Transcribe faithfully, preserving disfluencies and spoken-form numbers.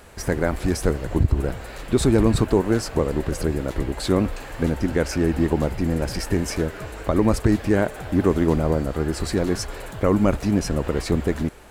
Esta gran fiesta de la cultura. Yo soy Alonso Torres, Guadalupe Estrella en la producción, Benatil García y Diego Martín en la asistencia, Paloma Speitia y Rodrigo Nava en las redes sociales, Raúl Martínez en la operación técnica.